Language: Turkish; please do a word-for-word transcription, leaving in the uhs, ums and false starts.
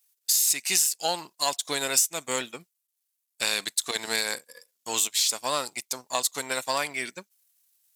sekiz on altcoin arasında böldüm. Eee, Bitcoin'imi bozup işte falan gittim altcoin'lere falan girdim.